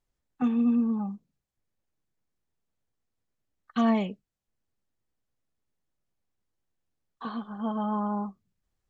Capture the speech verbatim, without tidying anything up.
うん。はい。ああ。